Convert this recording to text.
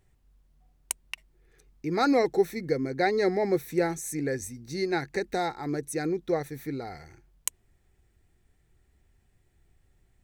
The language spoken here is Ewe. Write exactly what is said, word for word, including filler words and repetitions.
Emmanuel Kofi Game ganye mɔmefia si le zi dzi na Keta Ametianutoa fifi la.